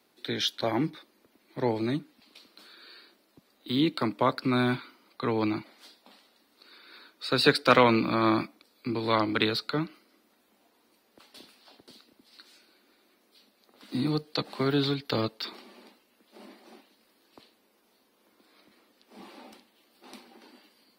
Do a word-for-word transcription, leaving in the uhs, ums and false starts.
Т-штамп ровный и компактная крона. Со всех сторон э, была обрезка. И вот такой результат.